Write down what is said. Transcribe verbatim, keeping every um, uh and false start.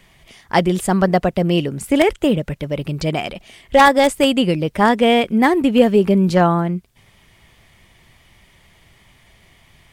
அதில் சம்பந்தப்பட்ட மேலும் சிலர் தேடப்பட்டு வருகின்றனர். ராகா செய்திகளுக்காக நான் திவ்யா வேகன் ஜான்.